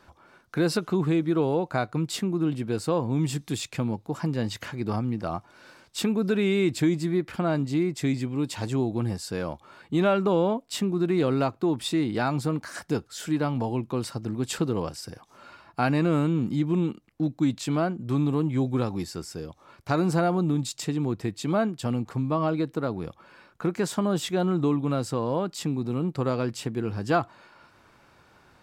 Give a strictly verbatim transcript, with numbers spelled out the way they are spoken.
그래서 그 회비로 가끔 친구들 집에서 음식도 시켜 먹고 한 잔씩 하기도 합니다. 친구들이 저희 집이 편한지 저희 집으로 자주 오곤 했어요. 이날도 친구들이 연락도 없이 양손 가득 술이랑 먹을 걸 사들고 쳐들어왔어요. 아내는 입은 웃고 있지만 눈으로는 욕을 하고 있었어요. 다른 사람은 눈치채지 못했지만 저는 금방 알겠더라고요. 그렇게 서너 시간을 놀고 나서 친구들은 돌아갈 채비를 하자